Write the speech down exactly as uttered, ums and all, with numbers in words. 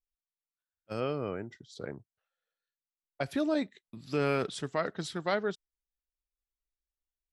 Oh, interesting. I feel like the Survivor, because Survivor's